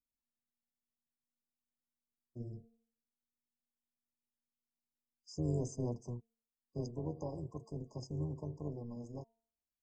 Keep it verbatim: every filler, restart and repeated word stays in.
Sí, sí, es cierto. Es Bogotá y porque casi nunca el problema es la